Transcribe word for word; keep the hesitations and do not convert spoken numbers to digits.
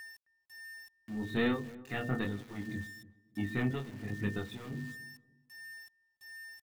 Museo Casa de los Buitres y Centro de Interpretación